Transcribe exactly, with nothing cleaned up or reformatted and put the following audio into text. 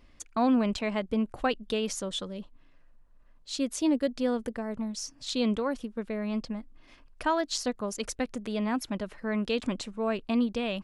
own winter had been quite gay socially. She had seen a good deal of the Gardners. She and Dorothy were very intimate. College circles expected the announcement of her engagement to Roy any day,